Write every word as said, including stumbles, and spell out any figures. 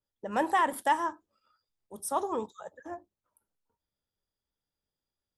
لما انت عرفتها واتصدمت وقتها.